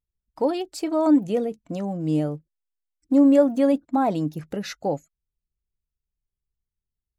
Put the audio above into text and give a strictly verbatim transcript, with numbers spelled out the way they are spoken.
Кое-чего он делать не умел. Не умел делать маленьких прыжков.